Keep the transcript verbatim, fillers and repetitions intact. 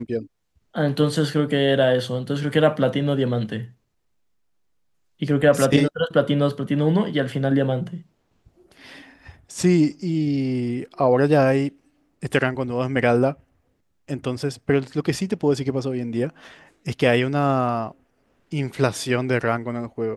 entiendo. Ah, entonces creo que era eso. Entonces creo que era platino diamante. Y creo que era platino Sí, tres, platino dos, platino uno y al final diamante. sí, y ahora ya hay este rango nuevo de Esmeralda. Entonces, pero lo que sí te puedo decir que pasa hoy en día es que hay una inflación de rango en el juego.